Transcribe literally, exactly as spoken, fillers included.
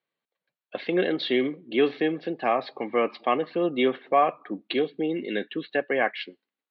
A single enzyme, geosmin synthase, converts farnesyl diphosphate to geosmin in a two-step reaction.